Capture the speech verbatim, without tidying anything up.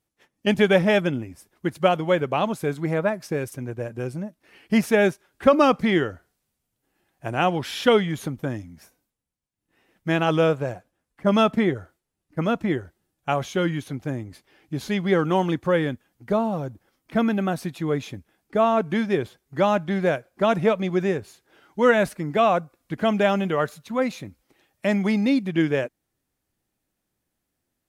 into the heavenlies, which, by the way, the Bible says we have access into that, doesn't it? He says, come up here and I will show you some things. Man, I love that. Come up here. Come up here. I'll show you some things. You see, we are normally praying, God, come into my situation. God, do this. God, do that. God, help me with this. We're asking God to come down into our situation. And we need to do that.